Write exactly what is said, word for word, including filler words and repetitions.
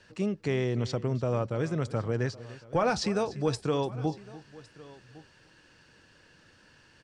que nos ha preguntado a través de nuestras redes, ¿cuál ha sido vuestro book